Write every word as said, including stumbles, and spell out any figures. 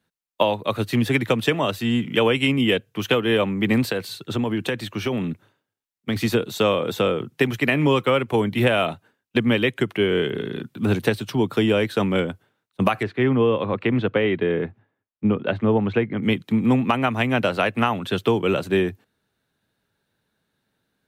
Og, og så kan de komme til mig og sige, jeg var ikke enig i, at du skrev det om min indsats, og så må vi jo tage diskussionen. Man kan sige, så, så, så det er måske en anden måde at gøre det på, end de her lidt mere letkøbte hvad hedder det, tastaturkrigere, ikke, som, øh, som bare kan skrive noget og, og gemme sig bag et, øh, no, altså noget, hvor man slet ikke... Med, nogle, mange af dem har ikke engang deres eget navn til at stå, vel? Altså det...